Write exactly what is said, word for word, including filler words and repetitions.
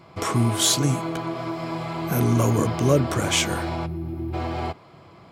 improve sleep and lower blood pressure.